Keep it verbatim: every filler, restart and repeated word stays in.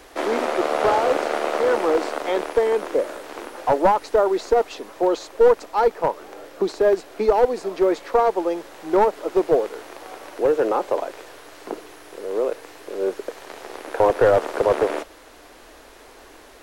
greeted with crowds, cameras, and fanfare. A rock star reception for a sports icon who says he always enjoys traveling north of the border. What is there not to like? I mean, really? Come up here, come up here.